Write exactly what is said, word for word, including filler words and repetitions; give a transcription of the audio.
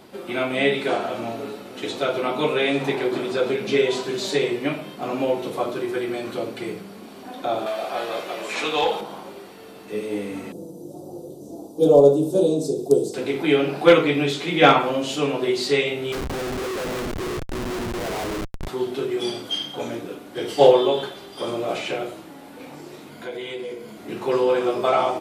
In America c'è stata una corrente che ha utilizzato il gesto, il segno, hanno molto fatto riferimento anche a, a, allo Shodo. E... Però la differenza è questa, che qui quello che noi scriviamo non sono dei segni frutto di un, come per Pollock, quando lascia cadere il colore dal baratto.